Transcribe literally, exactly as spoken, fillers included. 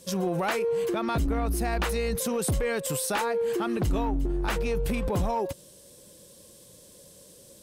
right? Got my girl tapped into a spiritual side. I'm the GOAT, I give people hope.